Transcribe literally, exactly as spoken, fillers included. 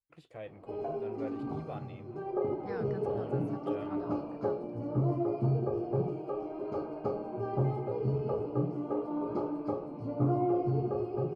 Möglichkeiten kommen, dann werde ich die wahrnehmen. Ja, ganz genau, das habe ich gerade auch gedacht.